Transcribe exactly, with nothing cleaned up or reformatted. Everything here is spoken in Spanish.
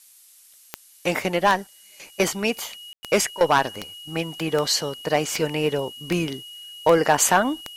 En general, Smith es cobarde, mentiroso, traicionero, vil, holgazán